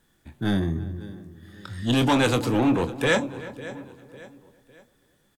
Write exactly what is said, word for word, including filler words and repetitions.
네. 일본에서 들어온 롯데,